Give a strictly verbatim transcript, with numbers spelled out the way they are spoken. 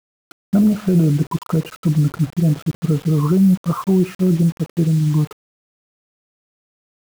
Нам не следует допускать, чтобы на Конференции по разоружению прошел еще один потерянный год.